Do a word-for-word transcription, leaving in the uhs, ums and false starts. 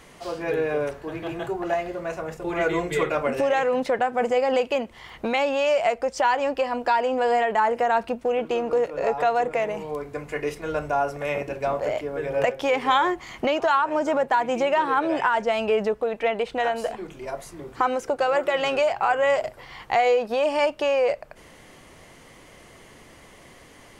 अगर पूरी टीम को बुलाएंगे तो मैं समझता हूँ पूरा रूम छोटा पड़ जाएगा पूरा रूम छोटा पड़ जाएगा लेकिन मैं ये कुछ चाह रही हूँ कि हम कालीन वगैरह डालकर आपकी पूरी टीम को कवर करें वो एकदम ट्रेडिशनल अंदाज में दरगाह तकिए वगैरह तकिए हाँ नहीं तो आप मुझे बता दीजिएगा हम आ जाएंगे जो कोई ट्रेडिशनल अंदाज हम उसको कवर कर लेंगे। और ये है कि